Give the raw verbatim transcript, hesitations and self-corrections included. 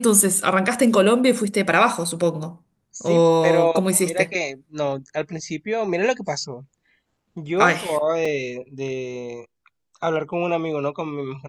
Entonces, arrancaste en Colombia y fuiste para abajo, supongo. Sí, ¿O pero cómo mira hiciste? que, no, al principio, mira lo que pasó. Yo Ay, acababa de, de hablar con un amigo, ¿no? Con mi mejor